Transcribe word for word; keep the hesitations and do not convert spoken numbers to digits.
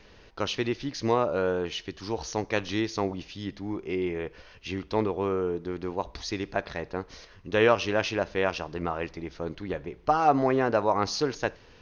Quand je fais des fixes, moi, euh, je fais toujours sans quatre G, sans Wi-Fi et tout, et euh, j'ai eu le temps de, re- de, de voir pousser les pâquerettes, hein. D'ailleurs, j'ai lâché l'affaire, j'ai redémarré le téléphone, tout, il n'y avait pas moyen d'avoir un seul satellite.